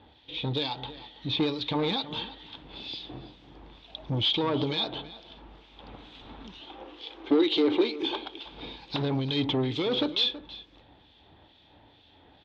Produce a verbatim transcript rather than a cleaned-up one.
out. You see how that's coming out? We'll slide them out very carefully, and then we need to reverse it.